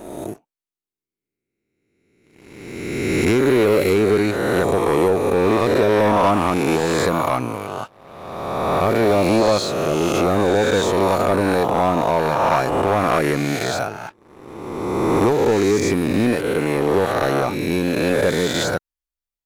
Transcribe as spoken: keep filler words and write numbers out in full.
Harja hilas Jan Lopes olivat kadonneet maan alle aivan aiemmin kesällä. Jo oli etsinyt nimettömiä ulotrajia niin internetistä